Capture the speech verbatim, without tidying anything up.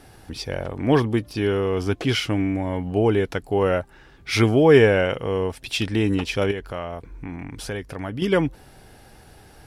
Может быть, запишем более такое живое впечатление человека с электромобилем.